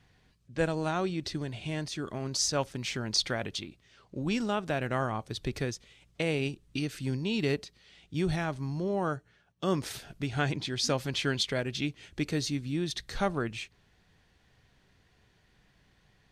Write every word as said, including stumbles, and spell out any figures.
that allow you to enhance your own self-insurance strategy. We love that at our office because, A, if you need it, you have more oomph behind your self-insurance strategy because you've used coverage